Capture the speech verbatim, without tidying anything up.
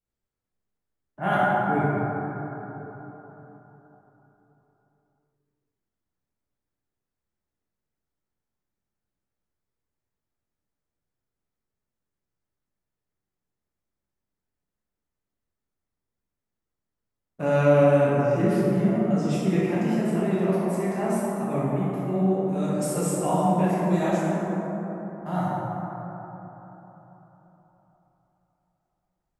Ah, cool. Äh, hilf mir. Also die Spiele kannte ich jetzt alle, die du aufgezählt hast, aber Repro, äh, ist das auch ein Battle Royale-Spiel? Ah,